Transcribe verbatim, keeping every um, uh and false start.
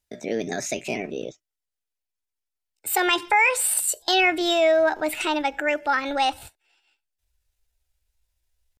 through in those six interviews? So my first interview was kind of a group one with